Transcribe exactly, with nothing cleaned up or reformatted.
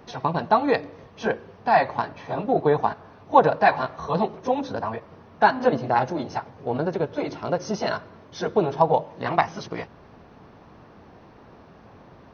还款当月是贷款全部归还或者贷款合同终止的当月。但这里请大家注意一下，我们的这个最长的期限啊是不能超过两百四十个月。